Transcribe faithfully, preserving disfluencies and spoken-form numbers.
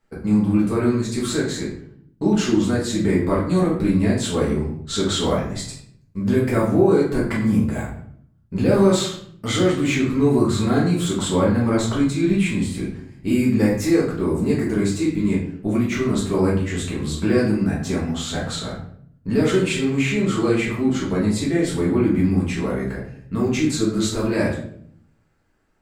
от неудовлетворенности в сексе. Лучше узнать себя и партнера, принять свою сексуальность. Для кого эта книга? Для вас, жаждущих новых знаний в сексуальном раскрытии личности, и для тех, кто в некоторой степени увлечен астрологическим взглядом на тему секса. Для женщин и мужчин, желающих лучше понять себя и своего любимого человека, научиться доставлять